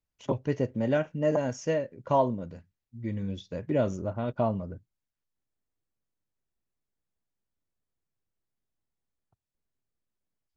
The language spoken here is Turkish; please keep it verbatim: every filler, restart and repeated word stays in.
sohbet etmeler nedense kalmadı günümüzde. Biraz daha kalmadı.